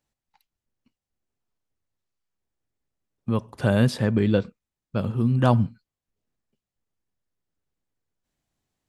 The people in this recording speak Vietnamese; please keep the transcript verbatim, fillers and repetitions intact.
Vật thể sẽ bị lệch vào hướng đông.